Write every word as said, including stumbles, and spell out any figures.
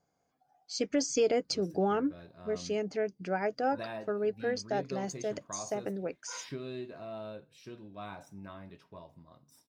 She proceeded to Guam, but, um, where she entered dry dock for repairs that lasted seven weeks. Should uh, should last nine to twelve months.